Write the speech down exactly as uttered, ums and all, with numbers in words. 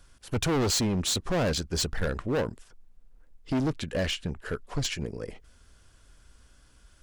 Spatola seemed surprised at this apparent warmth. He looked at Ashton-Kirk questioningly.